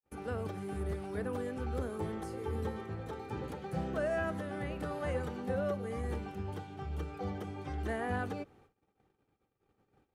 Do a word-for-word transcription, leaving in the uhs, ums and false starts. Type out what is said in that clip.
Blowing and where the wind's blowing to. Well, there ain't no way of knowing that